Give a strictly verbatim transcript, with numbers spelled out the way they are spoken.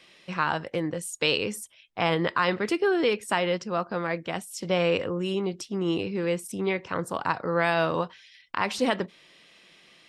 have in this space. And I'm particularly excited to welcome our guest today, Lee Nutini, who is Senior Counsel at Roe. I actually had the